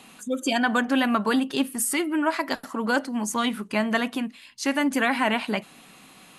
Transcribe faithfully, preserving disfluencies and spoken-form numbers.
شفتي انا برضو لما بقولك ايه، في الصيف بنروح حاجة خروجات ومصايف والكلام ده، لكن شتا انت رايحة رحلة